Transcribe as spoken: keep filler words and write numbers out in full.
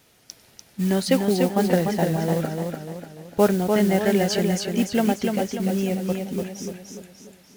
No se jugó contra El Salvador por no tener relaciones diplomáticas ni deportivas.